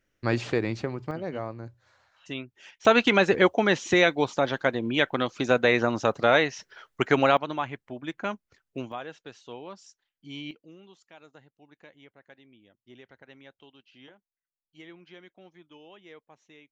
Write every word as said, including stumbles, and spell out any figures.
mais diferente é muito mais Uhum. legal, né? Sim. Sabe que, mas eu comecei a gostar de academia quando eu fiz há dez anos atrás, porque eu morava numa república com várias pessoas e um dos caras da república ia pra academia. E ele ia pra academia todo dia. E ele um dia me convidou e aí eu passei